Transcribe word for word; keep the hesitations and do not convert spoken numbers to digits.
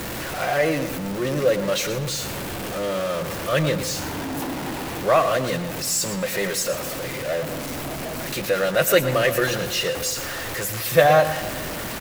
I really like mushrooms, um, onions. Raw onion is some of my favorite stuff. Like, I, I keep that around. That's like my version of chips, because that